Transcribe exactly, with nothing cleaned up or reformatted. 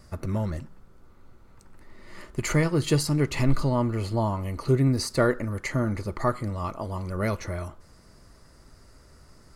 at the moment. The trail is just under ten kilometers long, including the start and return to the parking lot along the rail trail.